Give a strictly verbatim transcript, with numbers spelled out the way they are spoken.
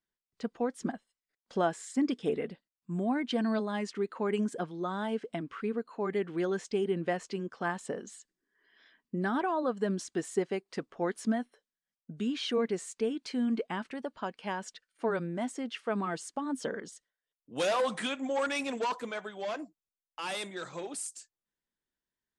to Portsmouth, plus syndicated, more generalized recordings of live and pre-recorded real estate investing classes. Not all of them specific to Portsmouth. Be sure to stay tuned after the podcast for a message from our sponsors. Well, good morning and welcome, everyone. I am your host,